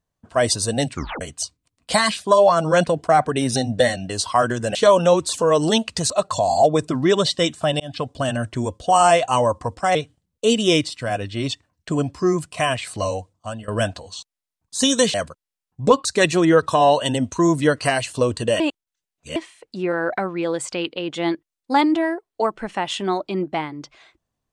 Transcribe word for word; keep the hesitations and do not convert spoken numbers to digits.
prices and interest rates. Cash flow on rental properties in Bend is harder than show notes for a link to a call with the real estate financial planner to apply our proprietary eighty-eight strategies to improve cash flow on your rentals. See this ever. Book, schedule your call, and improve your cash flow today. If you're a real estate agent, lender, or professional in Bend,